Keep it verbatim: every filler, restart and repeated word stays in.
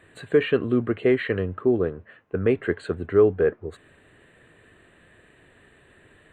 Sufficient lubrication and cooling, the matrix of the drill bit will